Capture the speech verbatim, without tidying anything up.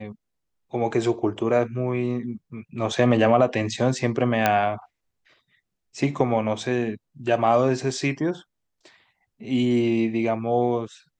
como que su cultura es muy, no sé, me llama la atención, siempre me ha, sí, como no sé, llamado de esos sitios y digamos.